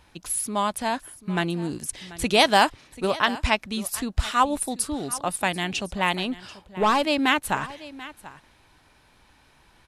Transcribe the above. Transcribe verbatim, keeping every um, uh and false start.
Smarter Money Moves. Together, we'll unpack these two powerful tools of financial planning, why they matter,